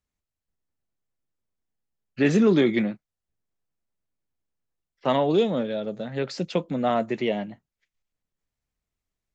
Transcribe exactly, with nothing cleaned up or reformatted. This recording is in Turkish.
Rezil oluyor günün. Sana oluyor mu öyle arada? Yoksa çok mu nadir yani?